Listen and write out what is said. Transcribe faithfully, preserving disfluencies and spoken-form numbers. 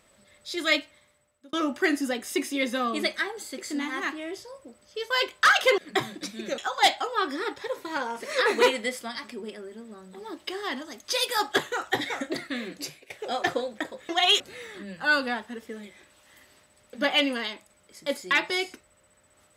She's like, the little prince who's like six years old. He's like, I'm six, six and a half, half years old. She's like, I can. Mm-hmm. I'm like, oh my god, pedophile. Like, I waited this long. I could wait a little longer. Oh my god. I was like, Jacob. Jacob. Oh, cool, cool. Wait. Mm. Oh god, pedophilia. But anyway, it's, it's epic.